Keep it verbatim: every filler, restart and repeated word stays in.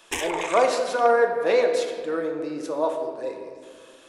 And prices are advanced during these awful days.